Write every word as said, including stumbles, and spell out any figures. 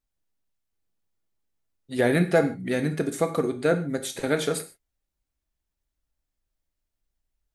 يعني انت يعني انت بتفكر قدام ما تشتغلش اصلا؟